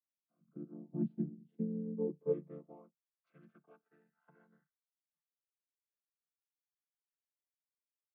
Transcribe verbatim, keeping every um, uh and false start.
그래서 훨씬 힘도 덜 들고 재밌을 것 같아 하면은.